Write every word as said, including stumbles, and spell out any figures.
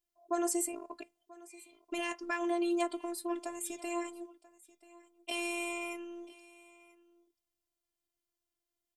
conoces ese enfoque. Mira, va una niña a tu consulta de siete años. Eh,